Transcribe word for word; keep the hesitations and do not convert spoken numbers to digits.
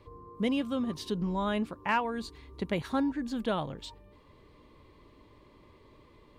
Many of them had stood in line for hours to pay hundreds of dollars